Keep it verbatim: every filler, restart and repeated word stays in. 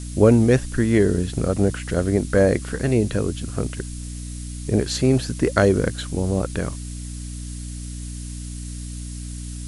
One myth per year is not an extravagant bag for any intelligent hunter, and it seems that the ibex will not doubt.